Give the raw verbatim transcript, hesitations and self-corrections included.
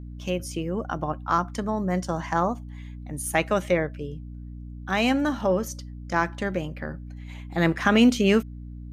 educates you about optimal mental health and psychotherapy. I am the host, Doctor Banker, and I'm coming to you